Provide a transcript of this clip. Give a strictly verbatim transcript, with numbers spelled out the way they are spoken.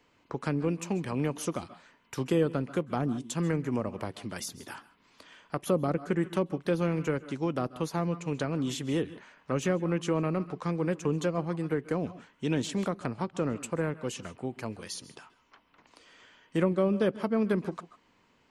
북한군 총 병력수가 두 개 여단급 만 이천 명 규모라고 밝힌 바 있습니다. 앞서 마르크 류터 북대서양조약기구 나토 사무총장은 이십이일 러시아군을 지원하는 북한군의 존재가 확인될 경우 이는 심각한 확전을 초래할 것이라고 경고했습니다. 이런 가운데 파병된 북